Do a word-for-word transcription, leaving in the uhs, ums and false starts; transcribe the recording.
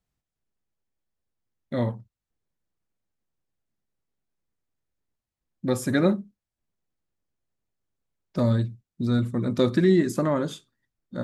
اه. بس كده. طيب زي الفل. انت قلت لي استنى معلش.